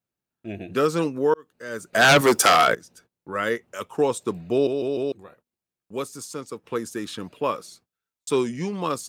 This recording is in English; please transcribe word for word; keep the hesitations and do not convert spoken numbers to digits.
mm-hmm. doesn't work as advertised, right, across the board, right. what's the sense of PlayStation Plus? So you must